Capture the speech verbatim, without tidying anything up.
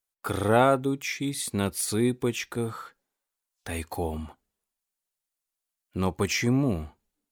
крадучись на цыпочках тайком. Но почему